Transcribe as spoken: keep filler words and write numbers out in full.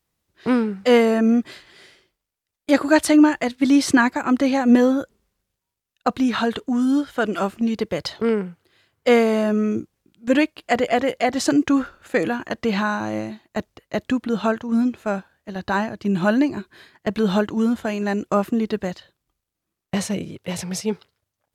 Mm. Øhm, jeg kunne godt tænke mig, at vi lige snakker om det her med at blive holdt ude for den offentlige debat. Mm. Øhm, ved du ikke, er det, er, det, er det sådan, du føler, at, det har, øh, at, at du er blevet holdt uden for, eller dig og dine holdninger, er blevet holdt uden for en eller anden offentlig debat? Altså, hvad skal man sige?